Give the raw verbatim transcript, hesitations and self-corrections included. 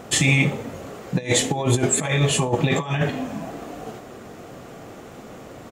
see the export zip file, so click on it.